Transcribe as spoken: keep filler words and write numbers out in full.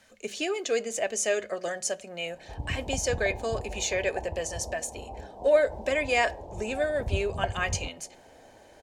If you enjoyed this episode or learned something new, I'd be so grateful if you shared it with a business bestie. Or better yet, leave a review on iTunes.